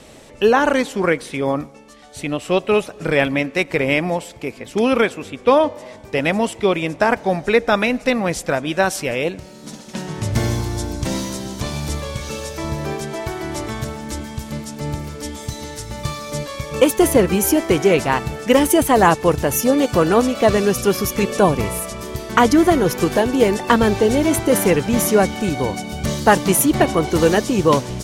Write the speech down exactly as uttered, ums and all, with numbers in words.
La resurrección, si nosotros realmente creemos que Jesús resucitó, tenemos que orientar completamente nuestra vida hacia Él. Este servicio te llega gracias a la aportación económica de nuestros suscriptores. Ayúdanos tú también a mantener este servicio activo. Participa con tu donativo